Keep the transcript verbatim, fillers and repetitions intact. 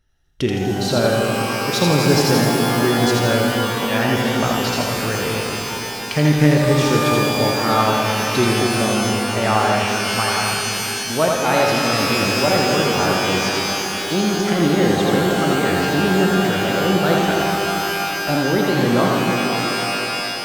Dude, so if someone's listening and really wants to know you know, anything about this topic really, can you paint a picture at all of how dealing with um, A I might happen? What I as a human being, what I worry about is in ten years, or in twenty years, in the near future, in my own lifetime, I'm worried that you're not